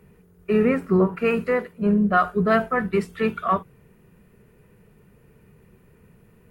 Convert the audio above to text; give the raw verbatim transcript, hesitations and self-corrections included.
It is located in the Udaipur district of